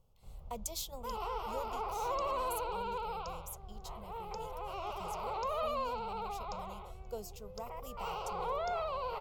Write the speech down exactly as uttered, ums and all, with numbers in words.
Additionally, you'll be keeping us on the airwaves each and every week because your premium membership money goes directly back to me.